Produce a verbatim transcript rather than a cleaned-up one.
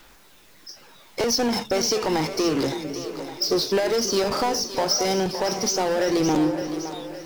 Es una especie comestible. Sus flores y hojas poseen un fuerte sabor a limón.